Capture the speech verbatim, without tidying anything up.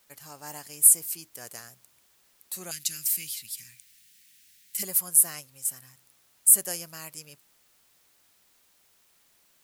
ها ورقه سفید دادند. توران جان فکری کرد. تلفن زنگ میزند. صدای مردی می